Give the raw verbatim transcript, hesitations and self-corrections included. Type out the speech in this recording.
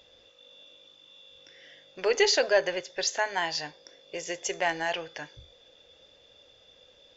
будешь угадывать персонажа из за тебя наруто